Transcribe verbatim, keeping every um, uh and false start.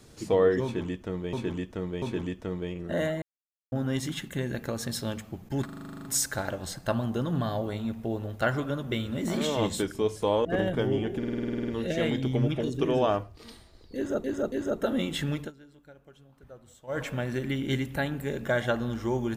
sorte ali também, ali também, ali também, né? É, não existe aquela sensação de, tipo, putz, cara, você tá mandando mal, hein? Pô, não tá jogando bem. Não existe não, isso. A pessoa só por é, um caminho que não tinha é, muito como controlar. Vezes, exa, exa, exatamente. Muitas vezes o cara pode não ter dado sorte, mas ele, ele tá engajado no jogo, ele